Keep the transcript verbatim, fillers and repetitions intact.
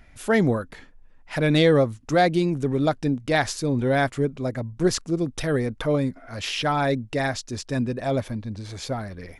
framework had an air of dragging the reluctant gas cylinder after it like a brisk little terrier towing a shy, gas-distended elephant into society.